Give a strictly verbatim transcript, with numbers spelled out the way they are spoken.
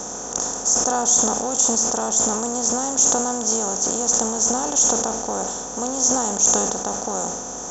Страшно, очень страшно. Мы не знаем, что нам делать. Если мы знали, что такое, мы не знаем, что это такое.